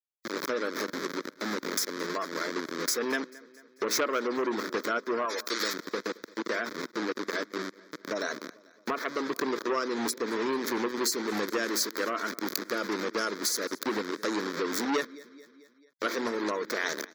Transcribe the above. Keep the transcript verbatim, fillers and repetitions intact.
خير الهدي محمد صلى الله عليه وسلم وشر الأمور محدثاتها وكل محدثة بدعة وكل بدعة ضلالة. مرحبا بكم إخواني المستمعين في مجلس من مجالس قراءة في كتاب مدارج السالكين لابن القيم الجوزية رحمه الله تعالى.